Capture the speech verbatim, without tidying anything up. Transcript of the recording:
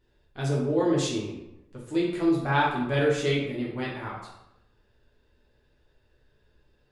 As a war machine, the fleet comes back in better shape than it went out.